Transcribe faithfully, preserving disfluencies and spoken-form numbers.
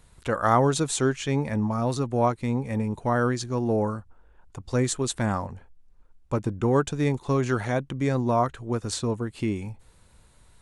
After hours of searching and miles of walking and inquiries galore, the place was found, but the door to the enclosure had to be unlocked with a silver key.